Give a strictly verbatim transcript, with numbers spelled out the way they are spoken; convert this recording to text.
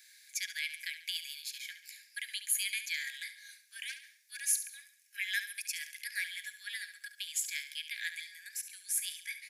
ചെറുതായിട്ട് കട്ട് ചെയ്തതിന് ശേഷം ഒരു മിക്സിയുടെ ജാറിൽ ഒരു ഒരു സ്പൂൺ വെള്ളം കൂടി ചേർത്തിട്ട് നല്ലതുപോലെ നമുക്ക് പേസ്റ്റ് ആക്കിയിട്ട് അതിൽ നിന്നും സ്ക്യൂസ് ചെയ്ത്